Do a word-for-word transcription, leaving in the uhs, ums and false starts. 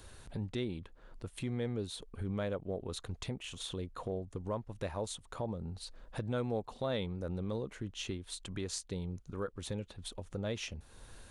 Indeed, the few members who made up what was contemptuously called the rump of the House of Commons had no more claim than the military chiefs to be esteemed the representatives of the nation.